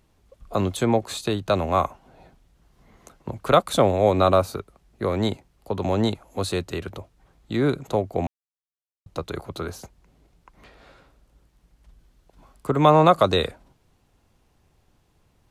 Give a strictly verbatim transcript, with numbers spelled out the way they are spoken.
あの注目していたのが、クラクションを鳴らすように子供に教えているという投稿もあったということです。車の中で